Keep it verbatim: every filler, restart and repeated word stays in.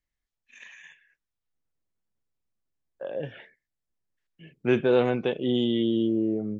Eh, Literalmente. Y